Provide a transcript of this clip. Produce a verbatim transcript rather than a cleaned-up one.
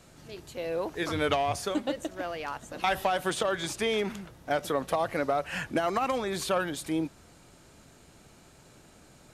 Me too. Isn't it awesome? It's really awesome. High five for Sergeant Steam. That's what I'm talking about. Now, not only is Sergeant Steam